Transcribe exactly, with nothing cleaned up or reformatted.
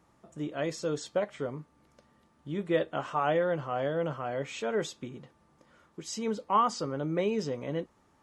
the I S O spectrum, you get a higher and higher and a higher shutter speed, which seems awesome and amazing, and it